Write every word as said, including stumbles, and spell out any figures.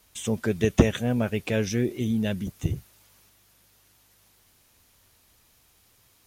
sont que des terrains marécageux et inhabités.